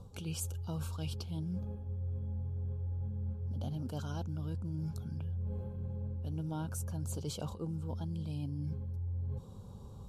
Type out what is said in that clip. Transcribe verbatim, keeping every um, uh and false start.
möglichst aufrecht hin, mit einem geraden Rücken, und wenn du magst, kannst du dich auch irgendwo anlehnen.